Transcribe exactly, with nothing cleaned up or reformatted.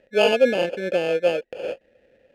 Land Mansion Day Road.